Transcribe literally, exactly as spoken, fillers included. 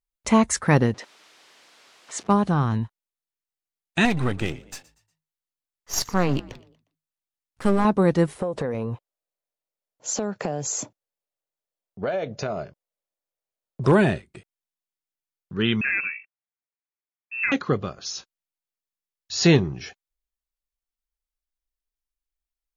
Tax credit. Spot on. Aggregate. Scrape. Collaborative filtering. Circus. Ragtime. Brag. Remarry. Microbus. Singe.